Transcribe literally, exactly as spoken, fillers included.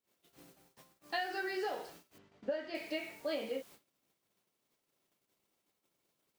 As a result, the Dik-Dik landed